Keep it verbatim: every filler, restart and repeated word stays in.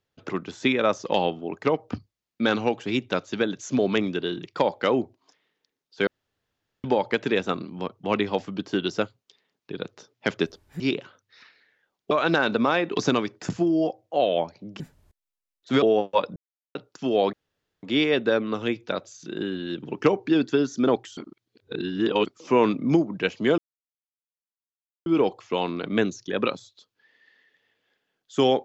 produceras av vår kropp, men har också hittats i väldigt små mängder i kakao. Så jag är tillbaka till det sen, vad, vad det har för betydelse. Det är rätt häftigt. Yeah. Och anandamide, och sen har vi två A G. Så vi har två A G, den har hittats i vår kropp givetvis, men också i, från modersmjölk och från mänskliga bröst. Så